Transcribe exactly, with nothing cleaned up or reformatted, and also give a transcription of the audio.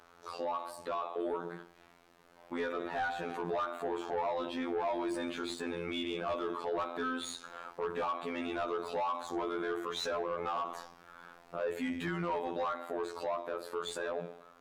clocks dot org. We have a passion for Black Forest horology. We're always interested in meeting other collectors or documenting other clocks, whether they're for sale or not. Uh, if you do know of a Black Forest clock that's for sale,